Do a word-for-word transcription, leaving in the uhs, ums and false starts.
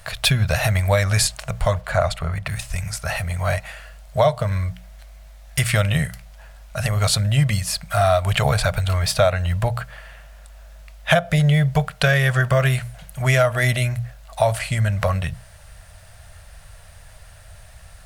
to the Hemingway List, the podcast where we do things the Hemingway. Welcome if you're new. I think we've got some newbies, uh, which always happens when we start a new book. Happy New Book Day, everybody. We are reading Of Human Bondage.